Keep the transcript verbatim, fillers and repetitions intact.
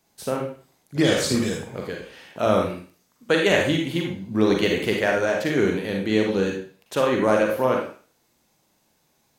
son? Yes, he did. Okay. Um, but yeah, he, he really get a kick out of that too, and, and be able to tell you right up front,